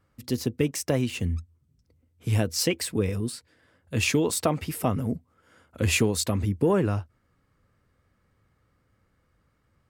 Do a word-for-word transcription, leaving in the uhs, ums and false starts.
At a big station. He had six wheels, a short stumpy funnel, a short stumpy boiler,